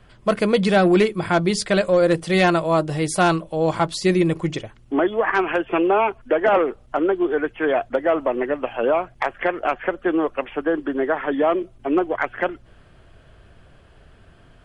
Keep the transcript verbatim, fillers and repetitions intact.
marka ma jiraan weli maxaabiis kale oo Eritreana oo aad haysaan oo xabsiyadiina ku jira? may waxaan haysanaa dagaal annagu Eritrea dagaal baa naga dhaxaya askar askarteenu qabsadeen binaga hayaan annagu askar